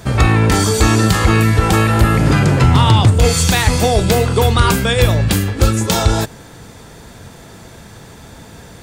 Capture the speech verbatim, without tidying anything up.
Ah, folks back home won't go my bail.